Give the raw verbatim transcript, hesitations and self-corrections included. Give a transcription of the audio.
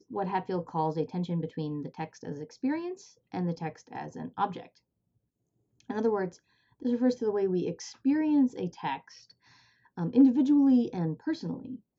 what Hadfield calls a tension between the text as experience and the text as an object. In other words, this refers to the way we experience a text um, individually and personally,